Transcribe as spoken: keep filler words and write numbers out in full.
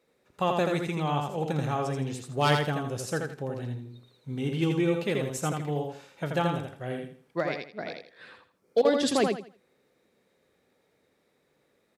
pop everything off, open the housing, and just wipe down the circuit board, and maybe you'll be okay. Like some people have done that, right? Right, right. Or just like